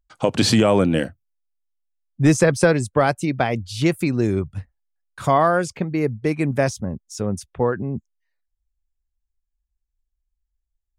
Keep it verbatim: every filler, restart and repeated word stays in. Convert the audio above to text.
Hope to see y'all in there. This episode is brought to you by Jiffy Lube. Cars can be a big investment, so it's important